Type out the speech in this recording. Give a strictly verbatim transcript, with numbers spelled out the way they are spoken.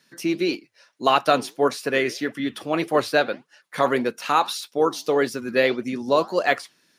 T V. Locked On Sports Today is here for you twenty-four seven, covering the top sports stories of the day with the local experts